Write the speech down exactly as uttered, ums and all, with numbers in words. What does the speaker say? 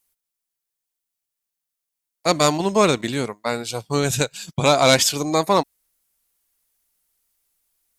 Ha, ben bunu bu arada biliyorum. Ben Japonya'da para araştırdığımdan falan